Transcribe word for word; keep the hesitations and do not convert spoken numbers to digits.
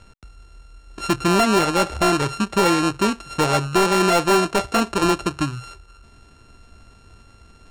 C'est une manière d'apprendre la citoyenneté qui sera dorénavant importante pour notre pays.